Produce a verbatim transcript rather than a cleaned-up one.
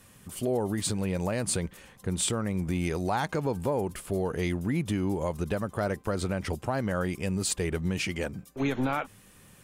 floor recently in Lansing concerning the lack of a vote for a redo of the Democratic presidential primary in the state of Michigan. We have not